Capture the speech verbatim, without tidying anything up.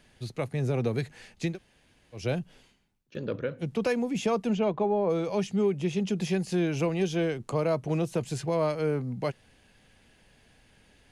do Spraw Międzynarodowych. Dzień dobry. Dzień dobry. Tutaj mówi się o tym, że około osiem do dziesięciu tysięcy żołnierzy Korea Północna przysłała